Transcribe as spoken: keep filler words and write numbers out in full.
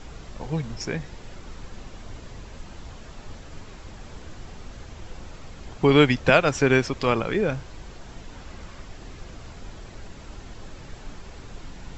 Uy, no sé. Puedo evitar hacer eso toda la vida.